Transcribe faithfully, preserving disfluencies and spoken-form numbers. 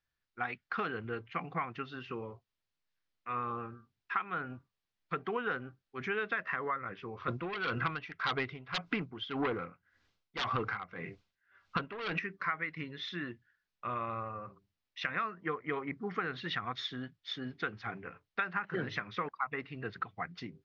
来客人的状况，就是说，呃，他们很多人，我觉得在台湾来说，很多人他们去咖啡厅，他并不是为了要喝咖啡，很多人去咖啡厅是呃想要有有一部分人是想要吃吃正餐的，但是他可能享受咖啡厅的这个环境，